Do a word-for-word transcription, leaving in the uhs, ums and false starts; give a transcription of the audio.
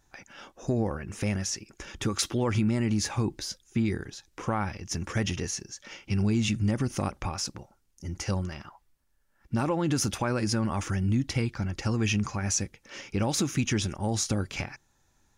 horror and fantasy, to explore humanity's hopes, fears, prides, and prejudices in ways you've never thought possible until now. Not only does The Twilight Zone offer a new take on a television classic, it also features an all-star cast.